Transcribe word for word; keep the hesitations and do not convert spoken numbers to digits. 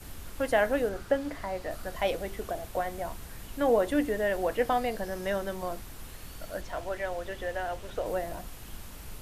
或者假如说有的灯开着，那他也会去把它关掉。那我就觉得我这方面可能没有那么呃强迫症，我就觉得无所谓了。